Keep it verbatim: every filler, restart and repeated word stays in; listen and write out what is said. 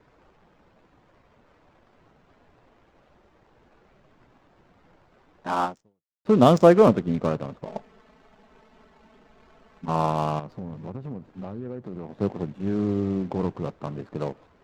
ああ、そう。それ何歳ぐらいの時に行かれたんですか？ああ、そうなんだ。私もナビゲーターとそれこそじゅうご、ろくだったんですけど、